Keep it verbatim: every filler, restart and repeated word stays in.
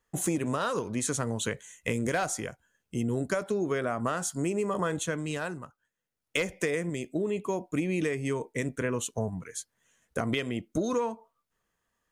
confirmado, dice San José, en gracia, y nunca tuve la más mínima mancha en mi alma. Este es mi único privilegio entre los hombres. También mi puro